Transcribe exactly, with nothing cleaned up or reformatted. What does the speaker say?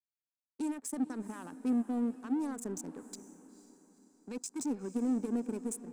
Jinak jsem tam hrála ping-pong a měla jsem se dobře. Ve čtyři hodiny jdeme k registraci.